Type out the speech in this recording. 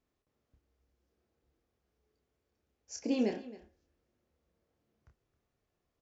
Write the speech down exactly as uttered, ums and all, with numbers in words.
скример